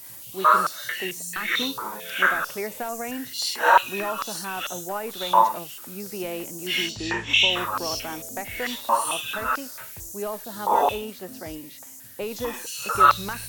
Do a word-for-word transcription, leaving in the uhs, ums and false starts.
We can treat acne with our Clear Cell range. We also have a wide range of U V A and U V B full broadband spectrum of thirty. We also have our Ageless range. Ageless, it gives maximum